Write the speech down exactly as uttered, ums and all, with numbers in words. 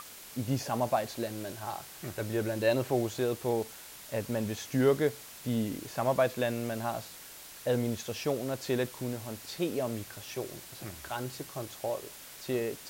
i de samarbejdslande, man har. Mm. Der bliver blandt andet fokuseret på, at man vil styrke de samarbejdslande, man har, administrationer til at kunne håndtere migration, altså mm. grænsekontrol, til,